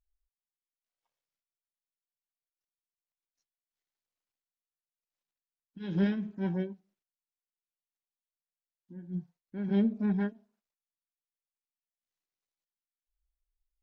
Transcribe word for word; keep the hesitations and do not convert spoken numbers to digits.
Mhm, mhm, mhm, mhm, mhm.